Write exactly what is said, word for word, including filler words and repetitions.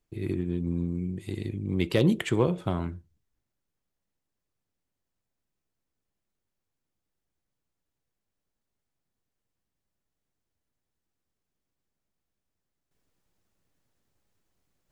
et, et mécanique, tu vois. Enfin,